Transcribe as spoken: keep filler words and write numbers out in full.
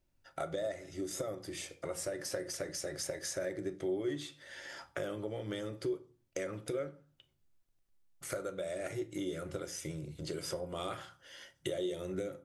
A B R Rio Santos, ela segue, segue, segue, segue, segue, segue. Depois, em algum momento, entra, sai da B R e entra assim, em direção ao mar. E aí anda